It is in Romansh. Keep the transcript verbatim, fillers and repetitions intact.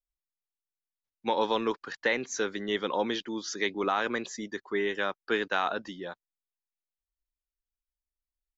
Mo avon lur partenza vegnevan omisdus regularmein si da Cuera per dar adia.